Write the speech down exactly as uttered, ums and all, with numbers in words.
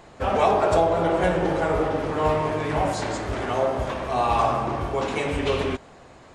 Well, it's all going to depend on what kind of what we put on in the off season. You know, uh, what camps we go to.